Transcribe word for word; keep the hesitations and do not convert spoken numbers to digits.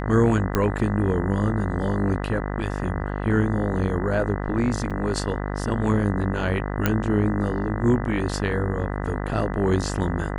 Merwin broke into a run, and Longley kept with him, hearing only a rather pleasing whistle somewhere in the night, rendering the lugubrious air of the cowboy's lament.